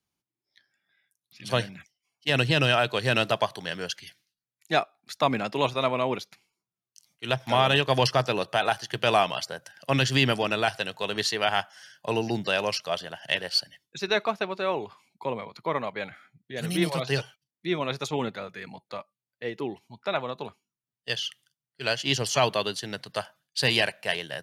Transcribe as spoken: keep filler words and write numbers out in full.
Se on hieno, hienoja aikoja, hienoja tapahtumia myöskin. Ja Staminaa tulossa tänä vuonna uudestaan. Kyllä, mä oon aina joka vuosi katsellut, että lähtisikö pelaamaan sitä. Että onneksi viime vuonna lähtenyt, kun oli vissiin vähän ollut lunta ja loskaa siellä edessä. Niin. Sitä ei ole kahteen vuoteen ollut, kolme vuotta. Korona on pieni. pieni. No niin, viime, vuonna sitä, viime vuonna sitä suunniteltiin, mutta ei tullut. Mutta tänä vuonna tulee. Jes, kyllä isot sautautit sinne tota, sen järkkäjille.